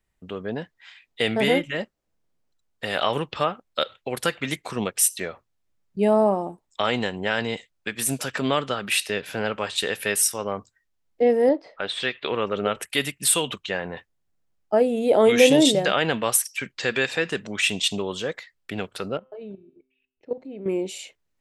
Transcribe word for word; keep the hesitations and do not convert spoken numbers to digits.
o beni. Hı N B A hı. ile e, Avrupa e, ortak bir lig kurmak istiyor. Ya. Aynen yani ve bizim takımlar da abi işte Fenerbahçe, Efes falan. Evet. Hani sürekli oraların artık gediklisi olduk yani. Ay Bu aynen işin içinde öyle. aynen basket Türk T B F de bu işin içinde olacak bir noktada. Ay çok iyiymiş.